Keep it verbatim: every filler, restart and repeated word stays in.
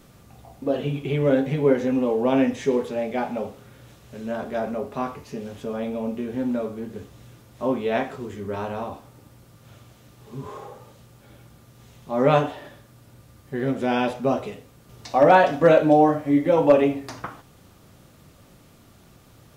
But he he run he wears them little running shorts that ain't got no, and not got no pockets in them, so I ain't gonna do him no good. But, oh yeah, that cools you right off. Whew. All right, here comes the ice bucket. All right, Brett Moore, here you go, buddy.